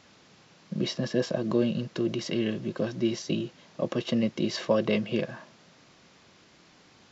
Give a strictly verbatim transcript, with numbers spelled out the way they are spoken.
businesses are going into this area because they see opportunities for them here